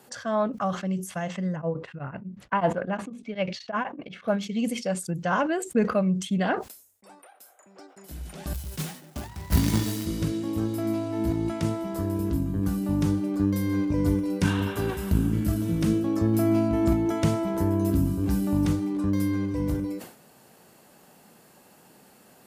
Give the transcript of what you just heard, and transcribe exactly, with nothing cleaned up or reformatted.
trauen, auch wenn die Zweifel laut waren. Also, lass uns direkt starten. Ich freue mich riesig, dass du da bist. Willkommen, Tina.